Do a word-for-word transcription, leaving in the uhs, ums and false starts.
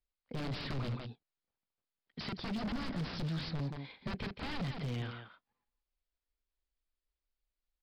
Et elle sourit. Ce qui vibrait ainsi doucement n'était pas la terre.